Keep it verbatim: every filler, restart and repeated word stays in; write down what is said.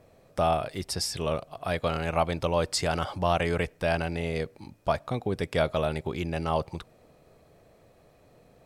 itse silloin aikoinaan niin ravintoloitsijana, baariyrittäjänä, niin paikka on kuitenkin aika lailla niin kuin in and out, mutta